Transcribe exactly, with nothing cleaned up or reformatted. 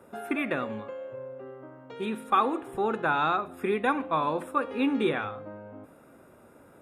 freedom. He fought for the freedom of India.